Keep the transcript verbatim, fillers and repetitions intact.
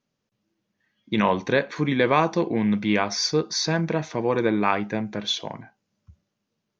Inoltre fu rilevato un bias sempre a favore dell'item persone.